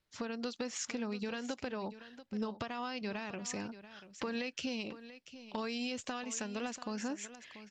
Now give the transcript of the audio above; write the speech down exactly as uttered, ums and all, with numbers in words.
Fueron dos veces que lo vi llorando, pero no paraba de llorar. O sea, ponle que hoy estaba listando las cosas